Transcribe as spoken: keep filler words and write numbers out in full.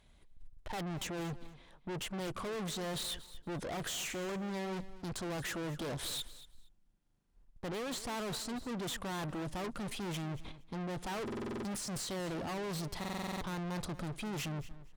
pedantry, which may coexist with extraordinary intellectual gifts. But Aristotle simply described without confusion and without insincerity always attacked upon mental confusion